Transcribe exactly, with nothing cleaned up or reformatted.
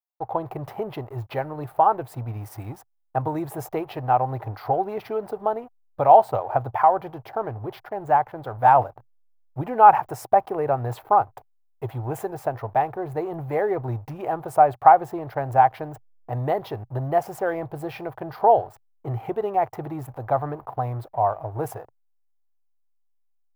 Stablecoin Contingent is generally fond of C B D Cs and believes the state should not only control the issuance of money, but also have the power to determine which transactions are valid. We do not have to speculate on this front. If you listen to central bankers, they invariably de-emphasize privacy in transactions and mention the necessary imposition of controls, inhibiting activities that the government claims are illicit.